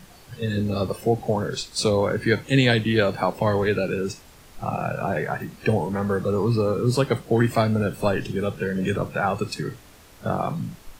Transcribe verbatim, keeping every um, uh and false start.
in uh, the Four Corners. So if you have any idea of how far away that is, uh, I, I don't remember, but it was a it was like a forty-five minute flight to get up there and to get up to altitude. Um,